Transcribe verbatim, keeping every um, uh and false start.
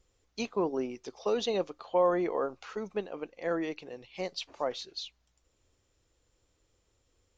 Equally, the closing of a quarry or improvement of an area can enhance prices.